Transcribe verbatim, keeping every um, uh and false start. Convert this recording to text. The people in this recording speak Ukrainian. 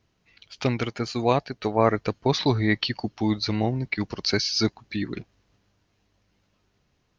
Стандартизувати товари та послуги, які купують замовники у процесі закупівель.